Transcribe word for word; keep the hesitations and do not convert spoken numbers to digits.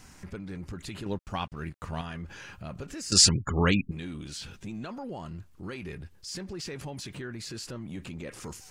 in particular property crime, uh, but this is some great news. The number one rated Simply Safe home security system you can get for